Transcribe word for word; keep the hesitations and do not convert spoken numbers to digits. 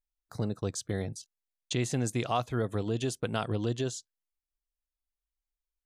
clinical experience. Jason is the author of Religious But Not Religious,